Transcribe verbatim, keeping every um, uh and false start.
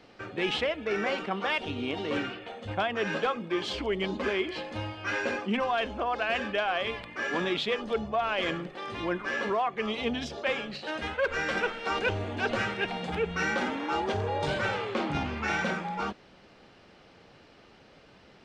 They said they may come back again. They kind of dug this swinging place. You know, I thought I'd die when they said goodbye and went rocking into space.